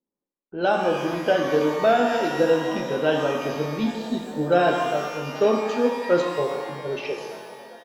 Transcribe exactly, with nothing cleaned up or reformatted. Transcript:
La mobilità interurbana è garantita dagli autoservizi curati dal Consorzio Trasporti Bresciano.